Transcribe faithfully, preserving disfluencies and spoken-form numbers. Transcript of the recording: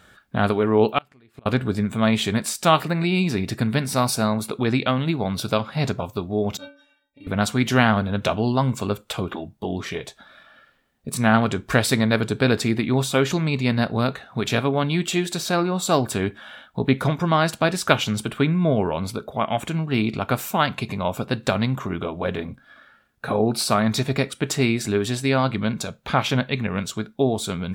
Now that we're all utterly flooded with information, it's startlingly easy to convince ourselves that we're the only ones with our head above the water, even as we drown in a double lungful of total bullshit. It's now a depressing inevitability that your social media network, whichever one you choose to sell your soul to, will be compromised by discussions between morons that quite often read like a fight kicking off at the Dunning-Kruger wedding. Cold scientific expertise loses the argument to passionate ignorance with awesome and